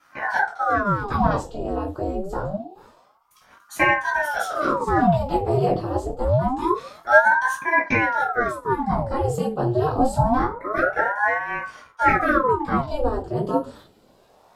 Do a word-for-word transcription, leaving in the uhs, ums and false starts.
Pasti aku yang salah. मैंने पहले अठारह से तैरना था, कल से पंद्रह और सोलह की बात करता हूँ।